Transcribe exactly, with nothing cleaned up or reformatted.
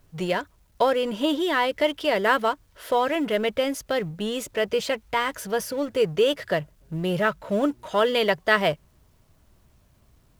दिया और इन्हें ही आयकर के अलावा फॉरेन रेमिटेंस पर बीस प्रतिशत टैक्स वसूलते देखकर मेरा ख़ून खौलने लगता है।